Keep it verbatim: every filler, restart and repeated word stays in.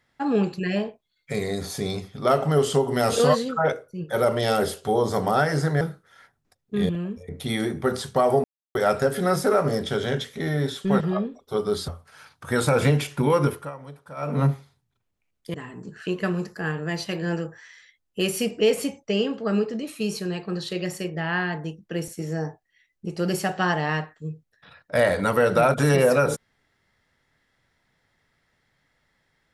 Tá muito, né? É, sim. Lá com meu sogro e minha E hoje, sogra, sim. era minha esposa mais e minha, Uhum, que participavam até financeiramente, a gente que suportava uhum, toda essa. Porque essa gente toda ficava muito caro, né? verdade. Fica muito caro. Vai chegando. Esse, esse tempo é muito difícil, né? Quando chega essa idade, que precisa de todo esse aparato. É, na verdade, era Difícil.